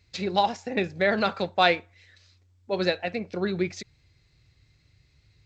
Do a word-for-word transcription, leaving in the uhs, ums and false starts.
He lost in his bare knuckle fight. What was it? I think three weeks ago.